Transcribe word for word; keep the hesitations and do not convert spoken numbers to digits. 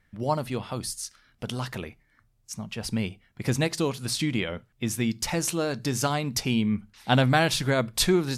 one of your hosts. But luckily, it's not just me, because next door to the studio is the Tesla design team, and I've managed to grab two of the